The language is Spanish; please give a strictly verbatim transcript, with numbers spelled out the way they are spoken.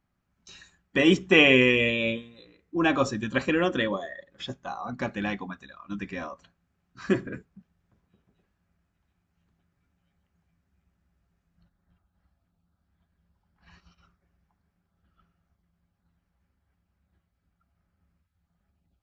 Pediste una cosa y te trajeron otra y bueno, ya está, bancátela y comételo, no te queda otra.